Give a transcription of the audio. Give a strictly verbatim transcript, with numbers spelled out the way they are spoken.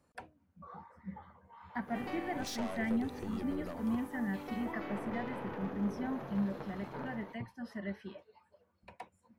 A partir de los seis años, los niños comienzan a adquirir capacidades de comprensión en lo que a lectura de texto se refiere.